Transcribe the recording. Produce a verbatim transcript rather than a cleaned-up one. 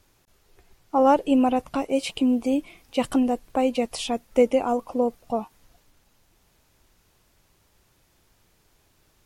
Алар имаратка эч кимди жакындатпай жатышат, — деди ал клубго.